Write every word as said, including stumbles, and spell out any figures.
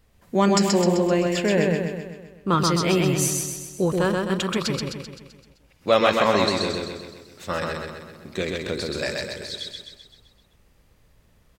Wonderful all the way through. Martin Amis, author and critic. Well, my father used to find going to post as an activist.